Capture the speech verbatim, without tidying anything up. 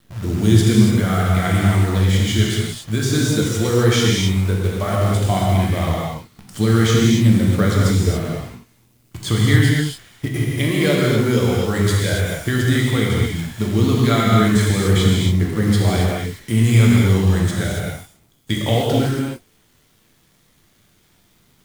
the wisdom of God guiding our relationships. This is the flourishing that the Bible is talking about. Flourishing in the presence of God. So here's, any other will brings death. Here's the equation. The will of God brings flourishing. It brings life. Any other will brings death. The ultimate